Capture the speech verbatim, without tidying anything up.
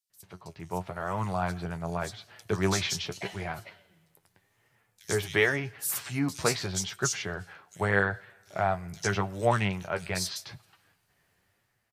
difficulty, both in our own lives and in the lives, the relationship that we have. There's very few places in Scripture where um, there's a warning against